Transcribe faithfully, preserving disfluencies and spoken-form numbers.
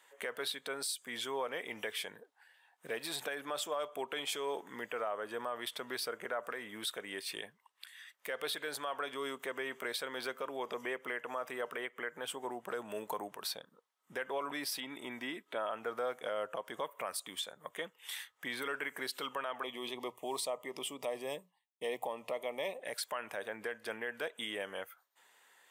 Capacitance, piezo અને induction. Resistance ટાઇપ્સમાં શું આવે? પોટેન્શિયોમીટર આવે, જેમાં વિસ્ટમ બેઝ સર્કિટ આપણે યુઝ કરીએ છીએ. કેપેસિટન્સમાં આપણે જોયું કે ભાઈ પ્રેશર મેજર કરવું હોય તો બે પ્લેટમાંથી આપણે એક પ્લેટને શું કરવું પડે? મૂવ કરવું પડશે. That all be seen in the uh, under the uh, topic of transduction. Okay, piezoelectric crystal પણ આપણે જોયું છે કે ભાઈ ફોર્સ આપીએ તો શું થાય છે? એ કોન્ટ્રાક્ટ અને એક્સપાન્ડ થાય છે, and that generate the E M F.